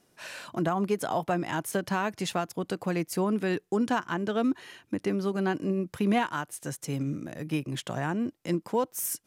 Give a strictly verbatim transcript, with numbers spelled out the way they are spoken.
Und darum geht es auch beim Ärztetag. Die schwarz-rote Koalition will unter anderem mit dem sogenannten Primärarztsystem gegensteuern. In kurz,